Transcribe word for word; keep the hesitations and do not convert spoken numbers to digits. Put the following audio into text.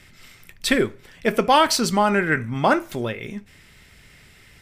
Two, if the box is monitored monthly,